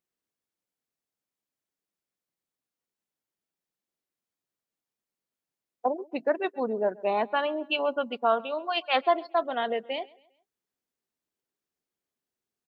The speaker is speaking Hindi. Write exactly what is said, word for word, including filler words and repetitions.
और वो फ़िक्र भी पूरी करते हैं, ऐसा नहीं है कि वो सब दिखावटी हो, वो एक ऐसा रिश्ता बना लेते हैं